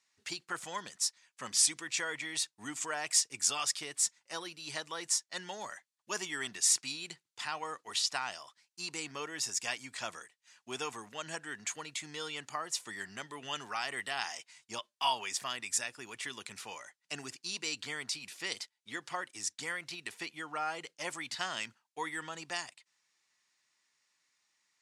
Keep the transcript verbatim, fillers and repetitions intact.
Peak performance from superchargers, roof racks, exhaust kits, L E D headlights, and more. Whether you're into speed, power, or style, eBay Motors has got you covered. With over one hundred twenty-two million parts for your number one ride or die, you'll always find exactly what you're looking for. And with eBay Guaranteed Fit, your part is guaranteed to fit your ride every time or your money back.